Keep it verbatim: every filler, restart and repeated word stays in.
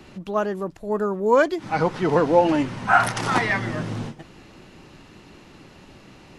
blooded reporter would. I hope you were rolling. Hi, everyone.